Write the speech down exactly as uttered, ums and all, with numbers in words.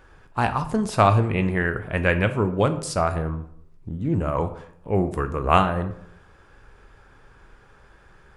I often saw him in here, and I never once saw him, you know, over the line.